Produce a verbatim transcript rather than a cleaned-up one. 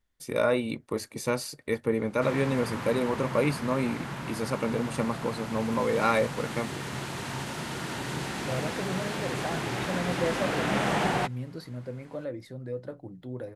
universidad y pues quizás experimentar la vida universitaria en otro país, ¿no? Y quizás aprender muchas más cosas, ¿no? Novedades, por ejemplo. La verdad que eso es muy interesante, no solamente eso con el conocimiento, sino también con la visión de otra cultura,